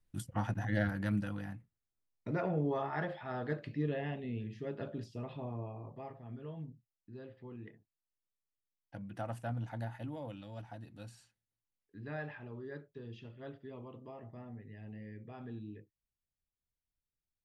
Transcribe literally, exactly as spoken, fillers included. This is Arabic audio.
بصراحة دي حاجة جامدة أوي يعني. لا هو عارف حاجات كتيرة يعني، شوية أكل الصراحة بعرف أعملهم زي الفل يعني. طب بتعرف تعمل حاجة حلوة ولا هو الحادق بس؟ لا الحلويات شغال فيها برضه، بعرف أعمل يعني، بعمل